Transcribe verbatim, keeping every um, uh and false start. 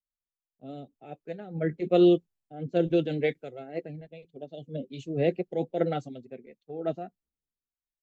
अ, आपके ना multiple answer जो जनरेट कर रहा है, कहीं न कहीं थोड़ा-सा उसमें इश्यू है कि प्रॉपर ना समझ करके, थोड़ा-सा